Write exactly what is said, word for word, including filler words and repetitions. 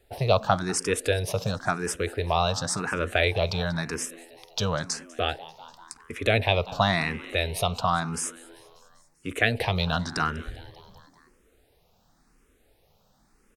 I think I'll cover this distance, I think I'll cover this weekly mileage. I sort of have a vague idea and they just do it. But if you don't have a plan, then sometimes you can come in underdone.